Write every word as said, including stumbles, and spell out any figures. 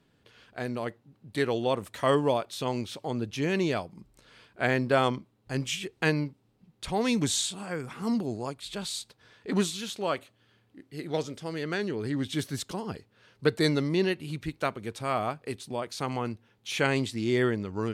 And I did a lot of co-write songs on the Journey album. And um, and and Tommy was so humble, like just, it was just like, he wasn't Tommy Emmanuel, he was just this guy. But then the minute he picked up a guitar, it's like someone changed the air in the room.